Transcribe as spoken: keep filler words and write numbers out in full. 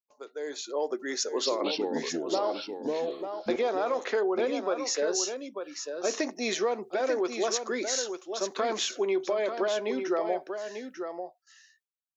But there's all the grease that was on it. No, no, no. Again, I don't care what Again, anybody says. What anybody says. I think these run better with less grease. With less Sometimes grease. when you buy Sometimes a brand new Dremel, brand new Dremel,